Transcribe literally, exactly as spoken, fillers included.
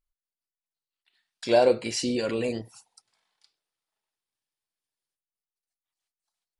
Claro que sí, Orlen.